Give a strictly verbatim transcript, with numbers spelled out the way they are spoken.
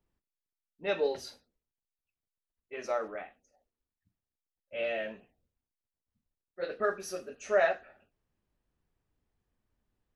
Nibbles is our rat. And for the purpose of the trap,